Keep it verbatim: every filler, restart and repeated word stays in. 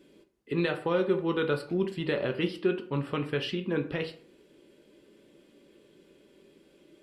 In der Folge wurde das Gut wieder errichtet und von verschiedenen Pächtern